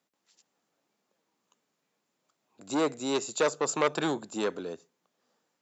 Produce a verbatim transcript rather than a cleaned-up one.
где где я сейчас посмотрю где блядь